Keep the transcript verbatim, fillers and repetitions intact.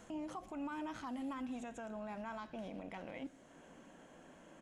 ขอบคุณมากนะคะนานๆทีจะเจอโรงแรมน่ารักอย่างนี้เหมือนกันเลย